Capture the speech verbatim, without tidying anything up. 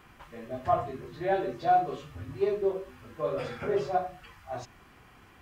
en la parte industrial, echando, suspendiendo en todas las empresas.